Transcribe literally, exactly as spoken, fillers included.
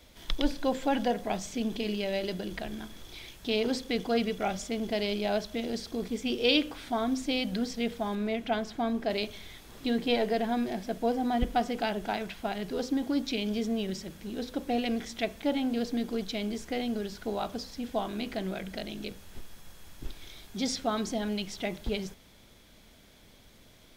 उसको further processing के लिए अवेलेबल करना, कि उस पर कोई भी प्रोसेसिंग करे या उस पर उसको किसी एक फॉर्म से दूसरे फॉर्म में ट्रांसफॉर्म करे। क्योंकि अगर हम सपोज़ हमारे पास एक आर्काइव्ड फाइल है तो उसमें कोई चेंजेस नहीं हो सकती, उसको पहले हम एक्सट्रैक्ट करेंगे, उसमें कोई चेंजेस करेंगे और उसको वापस उसी फॉर्म में कन्वर्ट करेंगे जिस फॉर्म से हमने एक्सट्रैक्ट किया।